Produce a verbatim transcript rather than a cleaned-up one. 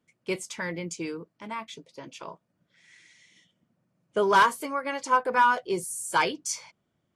gets turned into an action potential. The last thing we're going to talk about is sight.